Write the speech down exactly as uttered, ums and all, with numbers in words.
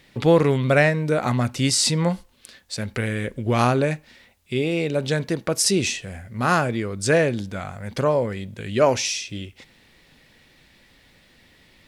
Proporre un brand amatissimo, sempre uguale, e la gente impazzisce. Mario, Zelda, Metroid, Yoshi.